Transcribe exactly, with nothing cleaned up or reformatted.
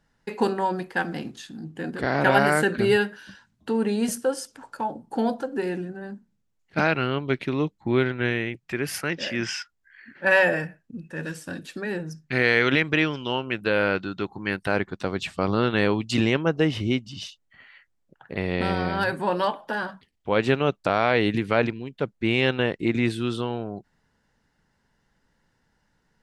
economicamente, entendeu? Porque ela Caraca, recebia turistas por cau- conta dele, né? caramba, que loucura, né? Interessante É, isso. é interessante mesmo. É, eu lembrei o nome da- do documentário que eu estava te falando, é O Dilema das Redes. É, Ah, eu vou anotar. pode anotar, ele vale muito a pena. Eles usam